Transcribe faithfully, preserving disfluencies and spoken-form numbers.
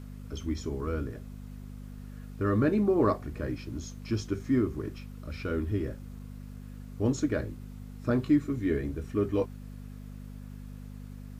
as we saw earlier. There are many more applications, just a few of which are shown here. Once again, thank you for viewing the Floodlock